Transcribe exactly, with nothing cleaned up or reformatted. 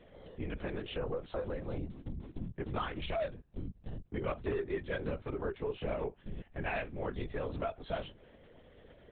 the Independent Show website lately? If not, you should. We've updated the agenda for the virtual show, and I have more details about the session.